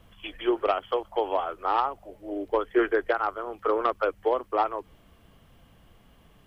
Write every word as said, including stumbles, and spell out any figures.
Sibiu, Brașov, Covalna. Cu, cu Consiliul Județean avem împreună pe port, planul